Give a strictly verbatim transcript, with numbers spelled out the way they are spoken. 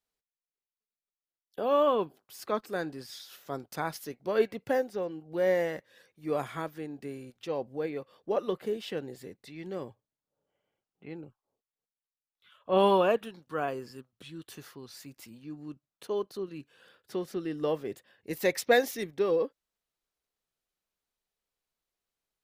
Oh, Scotland is fantastic, but it depends on where you are having the job, where you're, what location is it? Do you know? Do you know? Oh, Edinburgh is a beautiful city. You would totally, totally love it. It's expensive though.